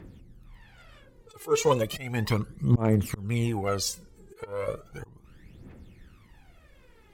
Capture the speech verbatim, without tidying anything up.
The first one that came into mind for me was uh,